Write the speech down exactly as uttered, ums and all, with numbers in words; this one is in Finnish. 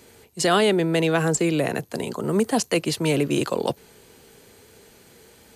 Ja se aiemmin meni vähän silleen, että niin kuin, no mitäs tekisi mieli viikonloppu.